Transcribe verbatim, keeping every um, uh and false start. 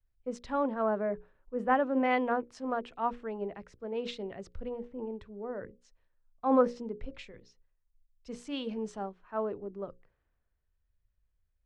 His tone, however, was that of a man not so much offering an explanation as putting a thing into words, almost into pictures, to see himself how it would look.